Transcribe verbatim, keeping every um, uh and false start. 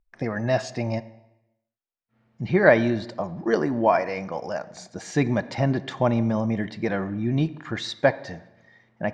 They were nesting it. And here I used a really wide angle lens, the Sigma ten to twenty millimeter, to get a unique perspective.